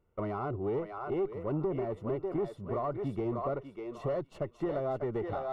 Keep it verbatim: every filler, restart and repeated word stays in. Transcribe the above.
درمیان ہوئے ایک ون ڈے میچ میں کرس براڈ کی گیند پر چھ چھکے لگاتے دیکھا۔